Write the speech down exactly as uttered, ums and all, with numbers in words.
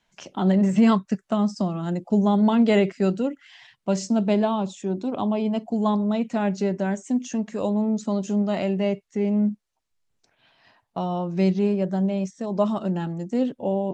Analizi yaptıktan sonra hani kullanman gerekiyordur, başına bela açıyordur ama yine kullanmayı tercih edersin. Çünkü onun sonucunda elde ettiğin a, veri ya da neyse o daha önemlidir. O